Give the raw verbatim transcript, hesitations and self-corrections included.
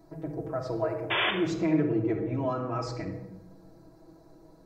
Technical press alike understandably given Elon Musk and